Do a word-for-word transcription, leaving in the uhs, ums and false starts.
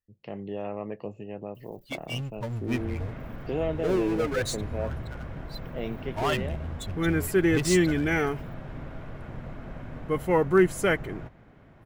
cambiar, dónde consigues la ropa. O sea, sí. Yo solamente debería pensar en qué quería. We're in the city of Union now, but for a brief second,